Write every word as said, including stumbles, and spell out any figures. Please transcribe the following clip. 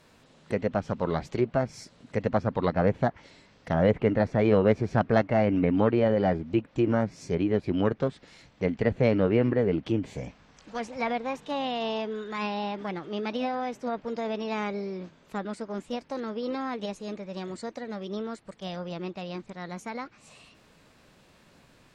¿Qué te pasa por las tripas? ¿Qué te pasa por la cabeza? Cada vez que entras ahí o ves esa placa en memoria de las víctimas, heridos y muertos del trece de noviembre del quince. Pues la verdad es que, eh, bueno, mi marido estuvo a punto de venir al famoso concierto, no vino, al día siguiente teníamos otro, no vinimos porque obviamente habían cerrado la sala.